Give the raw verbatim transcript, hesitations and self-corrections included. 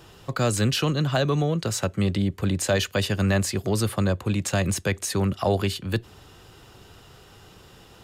sind schon in Halbemond. Das hat mir die Polizeisprecherin Nancy Rose von der Polizeiinspektion Aurich-Witt